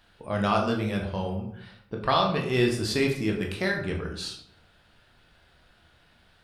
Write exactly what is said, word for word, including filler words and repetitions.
are not living at home. The problem is the safety of the caregivers.